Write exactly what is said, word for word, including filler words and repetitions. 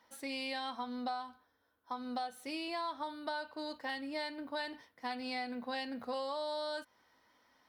Sia hamba, hamba sia hamba ku kan yen quen, kan yen quen cause.